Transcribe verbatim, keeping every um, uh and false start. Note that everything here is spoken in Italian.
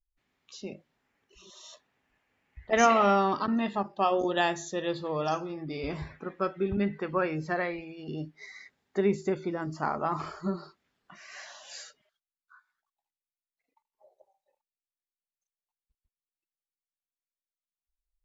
Sì. Però Sì. a me fa paura essere sola, quindi probabilmente poi sarei triste e fidanzata.